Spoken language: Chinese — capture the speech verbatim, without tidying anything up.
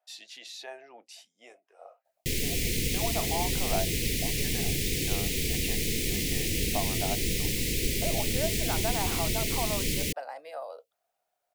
实际深入体验的。所以我想观光客来，我觉得很值得推荐这些地方让大家去走走。哎，我觉得市长刚才好像透露一些本来没有